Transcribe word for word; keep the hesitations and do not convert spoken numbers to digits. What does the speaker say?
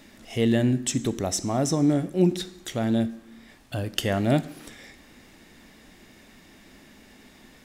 hellen Zytoplasmalsäume und kleine äh, Kerne.